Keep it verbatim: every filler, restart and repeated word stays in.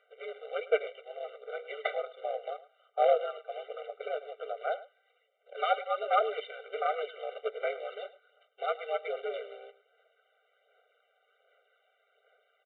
இது வழிகாட்டி வச்சுக்கணும் அப்படின்னா எந்த குறைச்சலாகுமா ஆவாதான கம்மக்குள்ள மக்கள். அது மட்டும் இல்லாமல் நாளைக்கு வந்து நாமினேஷன் இருக்குது. நாமினேஷன் வந்து கொஞ்சம் டைம் வந்து மாற்றி மாற்றி வந்து